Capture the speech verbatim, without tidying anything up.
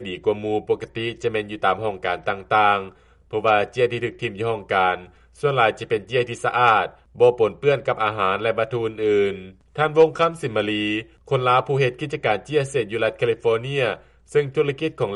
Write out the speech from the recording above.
ดีกว่าหมู่ปกติจะแม่นอยู่ตามห้องการต่างๆเพราะว่าเจียที่ถูกทิ่มอยู่ห้องการส่วนหลายจะเป็นเจียที่สะอาดบ่ปนเปื้อนกับอาหารและวัตถุอื่นๆท่านวงคำสิมลีคนลาวผู้เฮ็ดกิจการเจียเศษอยู่รัฐแคลิฟอร์เนียซึ่งธุรกิจของ